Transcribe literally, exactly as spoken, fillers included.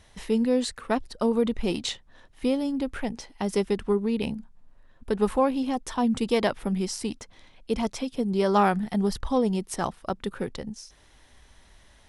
Fingers crept over the page, feeling the print as if it were reading. But before he had time to get up from his seat, it had taken the alarm and was pulling itself up the curtains.